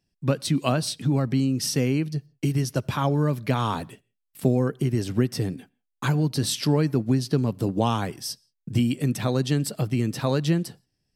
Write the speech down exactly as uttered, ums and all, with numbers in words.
But to us who are being saved, it is the power of God. For it is written, I will destroy the wisdom of the wise, the intelligence of the intelligent